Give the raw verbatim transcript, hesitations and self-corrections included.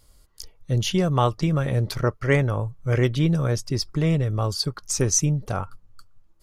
En ŝia maltima entrepreno Reĝino estis plene malsukcesinta.